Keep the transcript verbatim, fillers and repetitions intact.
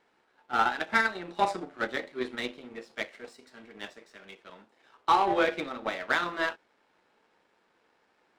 Uh, an apparently impossible project who is making this Spectra six hundred S X seventy film are working on a way around that.